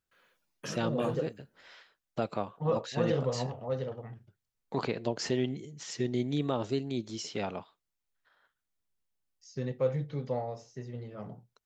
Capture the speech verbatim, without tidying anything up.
C'est un On va dire, mauvais. D'accord. on Donc va, on ce va n'est dire pas. bon, ce- on va dire bon. Ok. Donc c'est le- ce n'est ni Marvel ni D C alors. Ce n'est pas du tout dans ces univers, non.